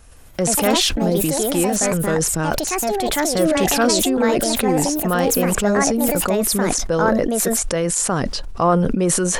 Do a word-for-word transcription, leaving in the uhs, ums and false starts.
As cash may be scarce in those parts, have to trust you will excuse my enclosing a goldsmith's bill at six days' sight on Messrs